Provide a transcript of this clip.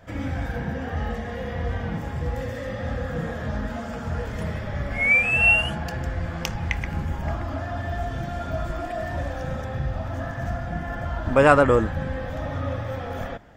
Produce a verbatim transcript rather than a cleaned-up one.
बजा दो ढोल।